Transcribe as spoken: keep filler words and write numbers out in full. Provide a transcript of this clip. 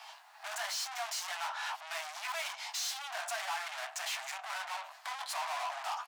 那在新疆期间呢，每一位新的在押人员在审讯过程中都遭到了殴打。